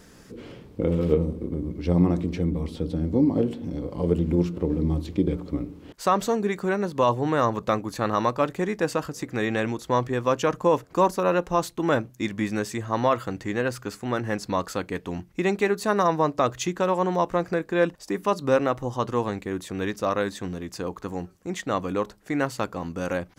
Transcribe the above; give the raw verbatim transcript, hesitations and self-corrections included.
ժամանակին չեն բարձրաձայնվում, այլ ավելի լուրջ պրոբլեմատիկի դեպքում են։ Սամսոն Գրիգորյանը զբաղվում է անվտանգության համակարգերի տեսախցիկների ներմուծմամբ և վաճառքով։ Գործարարը փաստում է, իր բիզնեսի համար խնդիրները սկսվում են հենց մաքսակետում։ Իր ընկերության անվան տակ չի կարողանում ապրանք ներկրել, ստիպված բեռնափոխադրող ընկերությունների ծառայություններից է օգտվում, ինչն ավելորդ ֆինանսական բեռ է։